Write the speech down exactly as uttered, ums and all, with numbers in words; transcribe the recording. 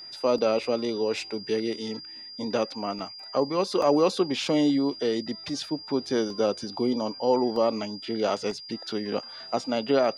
his father actually rushed to bury him in that manner. I will be also I will also be showing you uh, the peaceful protest that is going on all over Nigeria as I speak to you. As Nigeria